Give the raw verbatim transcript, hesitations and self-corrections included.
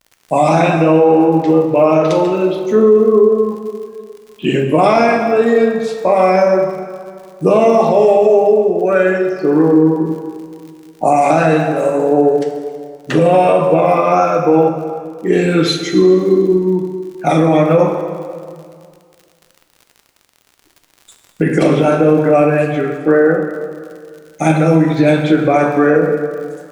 I know the Bible is true, divinely inspired the whole way through. I know the Bible is true. How do I know? Because I know God answers prayer. I know He's answered my prayer.